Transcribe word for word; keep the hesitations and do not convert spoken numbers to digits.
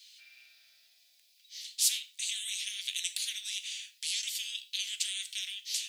So here we have an incredibly beautiful overdrive pedal.